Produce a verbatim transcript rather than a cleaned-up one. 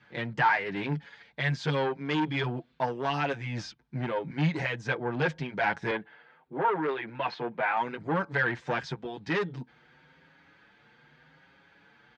and dieting. And so maybe a, a lot of these, you know, meatheads that were lifting back then were really muscle bound, weren't very flexible, did